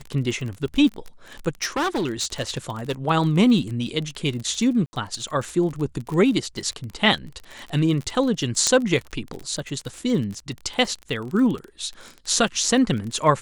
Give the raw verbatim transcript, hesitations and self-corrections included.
the condition of the people, but travelers testify that while many in the educated student classes are filled with the greatest discontent, and the intelligent subject peoples, such as the Finns, detest their rulers, such sentiments are